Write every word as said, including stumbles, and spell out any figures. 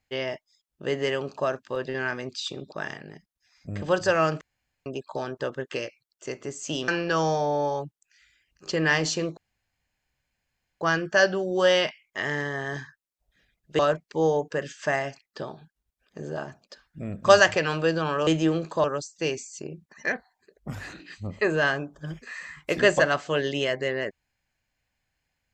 vedere un corpo di una venticinquenne, che Mm. forse non ti rendi conto perché siete simili. Quando ce n'hai cinquantadue, eh, corpo perfetto, esatto. Mm, mm. Cosa che non vedono, lo vedi un coro stessi. Esatto. E Sì, questa è poi, la follia delle,